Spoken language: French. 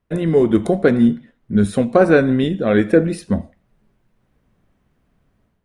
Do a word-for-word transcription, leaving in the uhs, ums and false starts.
Les animaux de compagnie ne sont pas admis dans l'établissement.